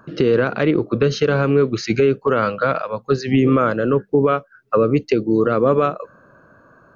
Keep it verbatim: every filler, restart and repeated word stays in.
ikibitera ari ukudashyira hamwe gusigaye kuranga abakozi b'Imana no kuba ababitegura baba